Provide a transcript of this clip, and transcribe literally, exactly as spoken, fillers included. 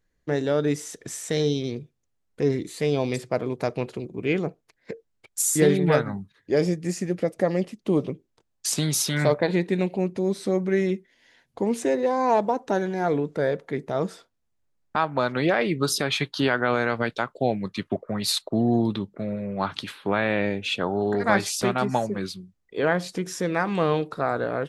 melhores cem, pe- cem homens para lutar contra um gorila. E a Sim, gente, já- mano. e a gente decidiu praticamente tudo. Sim, Só sim. que a gente não contou sobre como seria a batalha, né? A luta épica e tal. Ah, mano, e aí, você acha que a galera vai estar como? Tipo, com escudo, com arco e flecha, ou Cara, vai acho que só tem na que mão ser. mesmo? Eu acho que tem que ser na mão, cara.